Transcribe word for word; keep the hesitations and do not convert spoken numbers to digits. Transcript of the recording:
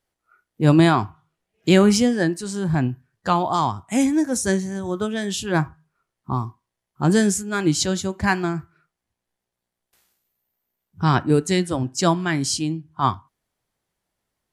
有没有？有一些人就是很高傲啊，哎，那个谁谁我都认识啊，啊啊认识，那你修修看呢、啊？啊，有这种骄慢心啊。